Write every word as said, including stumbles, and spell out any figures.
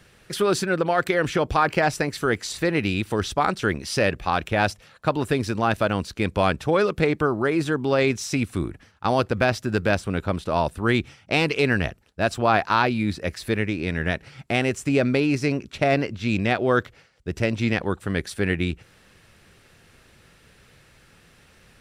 Thanks for listening to the Mark Arum Show podcast. Thanks for Xfinity for sponsoring said podcast. A couple of things in life I don't skimp on. Toilet paper, razor blades, seafood. I want the best of the best when it comes to all three. And internet. That's why I use Xfinity Internet. And it's the amazing ten G network. The ten G network from Xfinity.